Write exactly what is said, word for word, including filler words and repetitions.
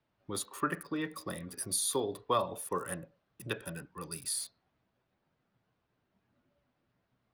was critically acclaimed and sold well for an independent release.